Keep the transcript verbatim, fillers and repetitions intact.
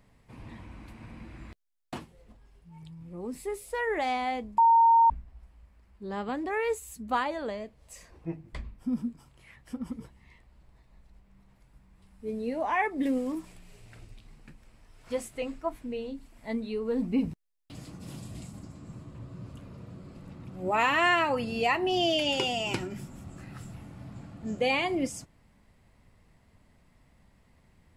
Roses are red. Lavender is violet. When you are blue, just think of me and you will be blue. Wow, yummy! And then we